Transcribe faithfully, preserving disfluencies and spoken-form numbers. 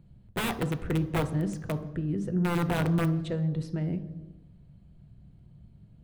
That is a pretty business, called the bees, and ran about among each other in dismay.